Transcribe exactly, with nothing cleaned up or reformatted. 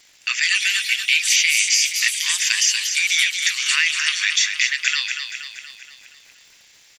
Available in shades that offers a medium to high coverage and a glow.